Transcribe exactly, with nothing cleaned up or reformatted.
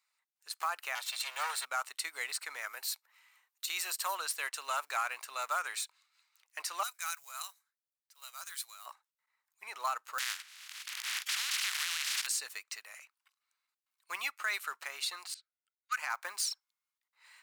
This podcast, as you know, is about the two greatest commandments. Jesus told us they're to love God and to love others. And to love God well, to love others well, we need a lot of prayer. Let's get really specific today. When you pray for patients, what happens?